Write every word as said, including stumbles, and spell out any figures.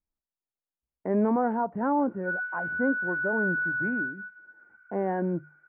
And no matter how talented I think we're going to be, and